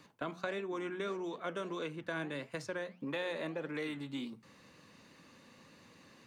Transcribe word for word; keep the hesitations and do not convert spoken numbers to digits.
Tamxarit woni lewru adandu e hitande hesre nde e nder leydi ndi